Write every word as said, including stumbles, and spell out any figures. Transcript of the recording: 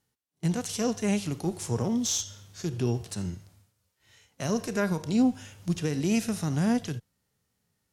En dat geldt eigenlijk ook voor ons gedoopten. Elke dag opnieuw moeten wij leven vanuit het